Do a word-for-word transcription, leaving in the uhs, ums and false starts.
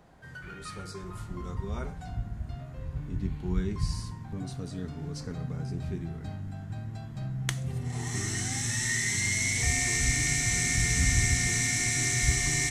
Vamos fazer o furo agora e depois vamos fazer rosca na base inferior.